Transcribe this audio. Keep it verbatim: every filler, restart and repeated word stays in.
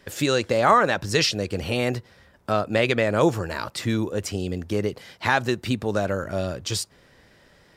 feel like they are in that position. They can hand uh, Mega Man over now to a team and get it, have the people that are uh, just